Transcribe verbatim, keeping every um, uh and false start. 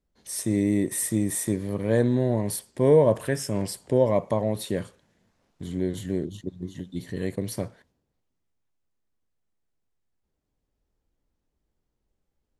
C'est, c'est, c'est vraiment un sport. Après, c'est un sport à part entière. Je le, je le, je le, je le décrirais comme ça.